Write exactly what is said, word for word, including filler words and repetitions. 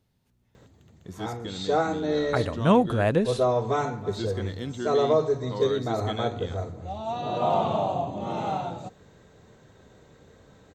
Is this going to make me, uh, I don't know, Gladys. Is this going to injure me, or is this going to...